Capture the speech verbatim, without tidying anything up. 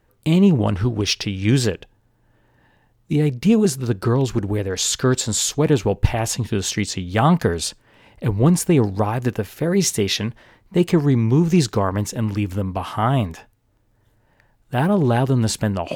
anyone who wished to use it. The idea was that the girls would wear their skirts and sweaters while passing through the streets of Yonkers, and once they arrived at the ferry station, they could remove these garments and leave them behind. That allowed them to spend the